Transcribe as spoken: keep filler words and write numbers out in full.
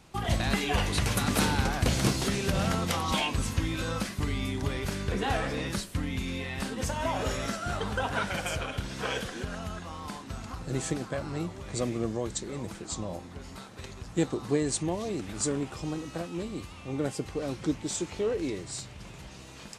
Adios, bye-bye. Free love on the free love freeway. Love is free and anything about me? Because I'm going to write it in if it's not. Yeah, but where's mine? Is there any comment about me? I'm going to have to put how good the security is.